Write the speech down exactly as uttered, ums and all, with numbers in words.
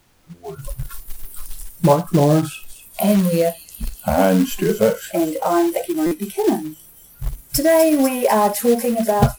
Mike Norris, and we're and Stuart Phipps, and I'm Vicky Marie Buchanan. Today we are talking about